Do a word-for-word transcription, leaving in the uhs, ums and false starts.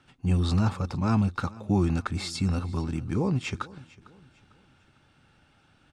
не узнав от мамы, какой на крестинах был ребеночек,